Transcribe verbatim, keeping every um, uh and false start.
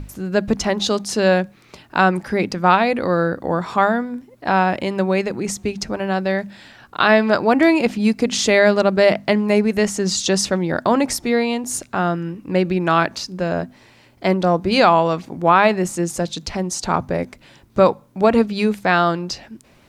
the potential to um, create divide or, or harm uh, in the way that we speak to one another. I'm wondering if you could share a little bit, and maybe this is just from your own experience, um, maybe not the end-all be-all of why this is such a tense topic, but what have you found